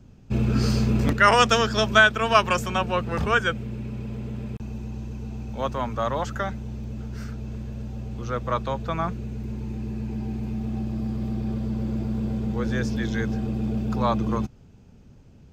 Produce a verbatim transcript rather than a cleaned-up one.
У кого-то выхлопная труба просто на бок выходит. Вот вам дорожка. Уже протоптана. Вот здесь лежит клад грот.